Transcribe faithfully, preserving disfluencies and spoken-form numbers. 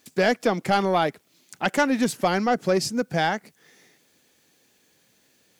respect, I'm kind of like, I kind of just find my place in the pack.